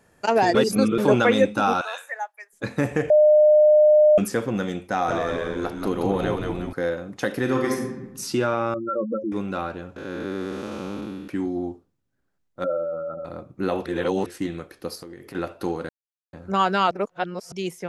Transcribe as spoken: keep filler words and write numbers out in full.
Vabbè, poi non è fondamentale. Non sia fondamentale l'attorone o comunque, cioè credo che sia una roba secondaria, eh, più eh, l'autore del film piuttosto che, che l'attore. No, no, hanno stissimo.